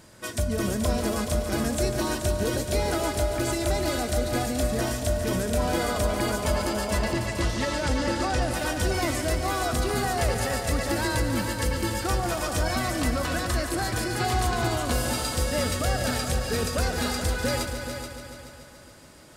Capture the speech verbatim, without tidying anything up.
Yo me muero, Carmencita, yo te quiero, si me niegas tus caricias, yo me muero. Y en las mejores cantinas de todo Chile se escucharán, cómo lo gozarán los grandes éxitos de Farra, de Farra, de...